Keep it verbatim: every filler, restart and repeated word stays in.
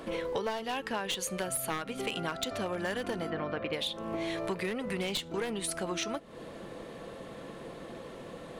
Olaylar karşısında sabit ve inatçı tavırlara da neden olabilir. Bugün Güneş-Uranüs kavuşumu